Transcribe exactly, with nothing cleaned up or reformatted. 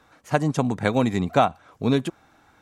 사진 첨부 백 원이 드니까 오늘 좀